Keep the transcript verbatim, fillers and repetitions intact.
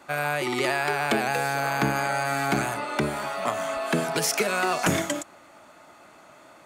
Uh, yeah. Uh, let's go.